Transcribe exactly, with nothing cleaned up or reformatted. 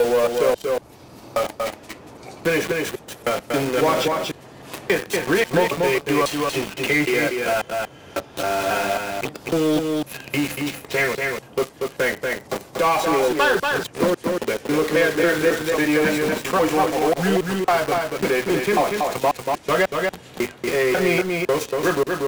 uh, so uh, finish, finish, uh, and, uh, watch, watch. It's really motivated to us in case the, uh, uh, pulled, beef, beef, sandwich, look, look, thing, thing. Dawson will fire, fire. Look at there, this video, this Troy's one more, real, real, but they didn't talk about, so I got, I got, I mean, roast, roast, river, river.